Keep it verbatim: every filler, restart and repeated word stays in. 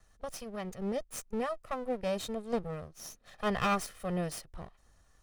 but he went amidst no congregation of liberals, and asked for no support.